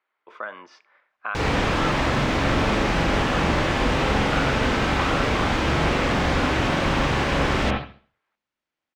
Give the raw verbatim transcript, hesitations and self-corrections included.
friends.